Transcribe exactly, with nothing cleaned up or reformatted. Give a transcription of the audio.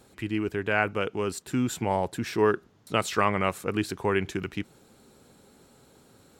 P D with her dad, but was too small, too short, not strong enough, at least according to the people.